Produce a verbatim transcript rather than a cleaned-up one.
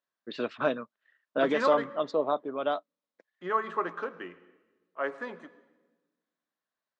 reach to the final. And I guess I'm, it, I'm sort of happy about that. You know what, what it could be? I think